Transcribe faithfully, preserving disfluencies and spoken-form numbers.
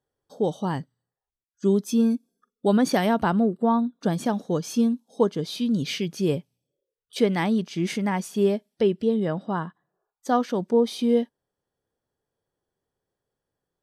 祸患。如今，我们想要把目光转向火星或者虚拟世界，却难以直视那些被边缘化、遭受剥削、